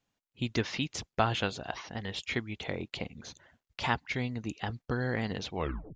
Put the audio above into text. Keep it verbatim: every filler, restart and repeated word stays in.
He defeats Bajazeth and his tributary kings, capturing the emperor and his warriors.